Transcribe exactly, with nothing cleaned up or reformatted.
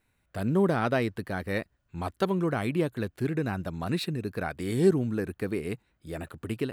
தன்னோட ஆதாயத்துக்காக மத்தவங்களோட ஐடியாக்கள திருடுன அந்த மனுஷன் இருக்குற அதே ரூம்ல இருக்கவே எனக்கு பிடிக்கல.